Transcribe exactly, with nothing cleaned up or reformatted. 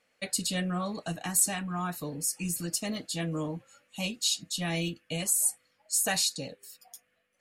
The Inspector General of Assam Rifles is Lieutenant General H. J. S. Sachdev.